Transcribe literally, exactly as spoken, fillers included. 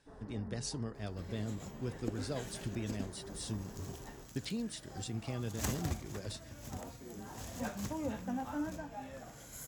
in Bessemer, Alabama, with the results to be announced soon. The Teamsters in Canada and the U S